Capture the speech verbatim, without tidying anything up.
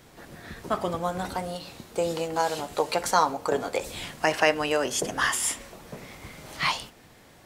まあ、この真ん中に電源があるのとお客様も来るので ワイファイ も用意してます。はい、